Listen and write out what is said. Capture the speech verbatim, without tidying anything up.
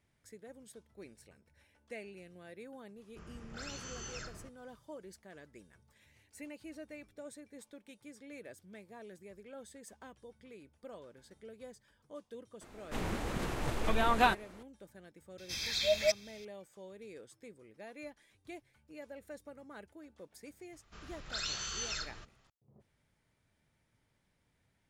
Ξηδεύουν στο Queensland. Τέλη Ιανουαρίου ανοίγει η Νέα Ζηλανδία τα σύνορα χωρίς καραντίνα. Συνεχίζεται η πτώση της τουρκικής λίρας. Μεγάλες διαδηλώσεις, αποκλείει πρόωρες εκλογές. Ο Τούρκος πρόεδρος ερευνούν το θανατηφόρο δυστύχημα με λεωφορείο στη Βουλγαρία και οι αδελφές Πανομάρκου υποψήφιες για τα βραβεία Γκράμι.